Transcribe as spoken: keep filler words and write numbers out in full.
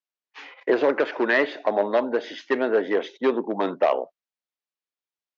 És el que es coneix amb el nom de sistema de gestió documental.